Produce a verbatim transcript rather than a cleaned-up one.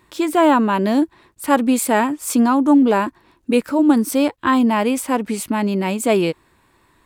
जेखिजायामानो, सार्भिसा सिङाव दंब्ला, बेखौ मोनसे आइनारि सार्भिस मानिनाय जायो।